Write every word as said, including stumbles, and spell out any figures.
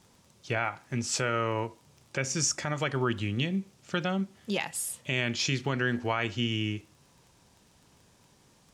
Yeah. And so this is kind of like a reunion for them. Yes. And she's wondering why he